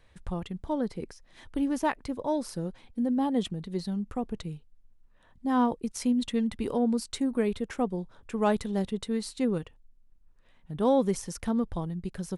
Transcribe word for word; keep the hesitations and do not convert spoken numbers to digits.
part in politics, but he was active also in the management of his own property. Now it seems to him to be almost too great a trouble to write a letter to his steward. And all this has come upon him because of